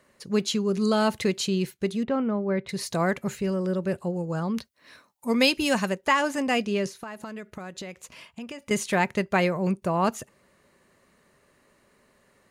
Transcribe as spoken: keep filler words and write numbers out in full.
which you would love to achieve, but you don't know where to start or feel a little bit overwhelmed. Or maybe you have a thousand ideas, five hundred projects, and get distracted by your own thoughts.